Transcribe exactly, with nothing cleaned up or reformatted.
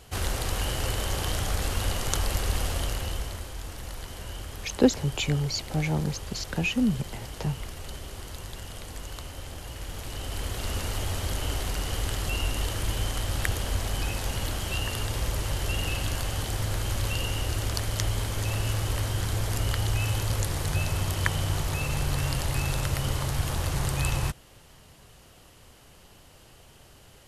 Что случилось? Пожалуйста, скажи мне это.